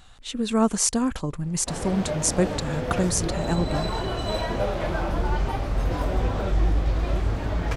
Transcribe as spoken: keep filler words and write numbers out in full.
She was rather startled when Mister Thornton spoke to her close at her elbow.